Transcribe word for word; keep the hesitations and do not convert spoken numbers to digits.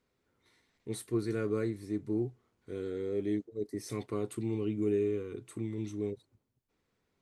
On se posait là-bas, il faisait beau, euh, les gens étaient sympas, tout le monde rigolait, euh, tout le monde jouait.